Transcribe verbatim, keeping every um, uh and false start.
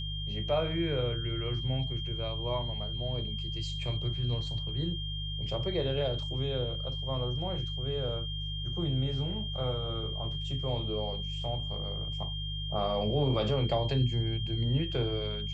J'ai pas eu euh, le logement que je devais avoir normalement et donc qui était situé un peu plus dans le centre-ville. Donc j'ai un peu galéré à trouver, euh, à trouver un logement et j'ai trouvé euh, du coup une maison euh, un tout petit peu en dehors du centre. euh, Enfin, à- en gros, on va dire une quarantaine du- de minutes euh,